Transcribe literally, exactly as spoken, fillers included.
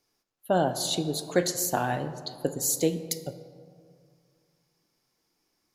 First, she was criticized for the state of